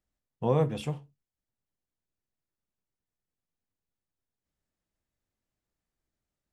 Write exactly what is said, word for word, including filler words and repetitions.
Ouais, ouais, bien sûr.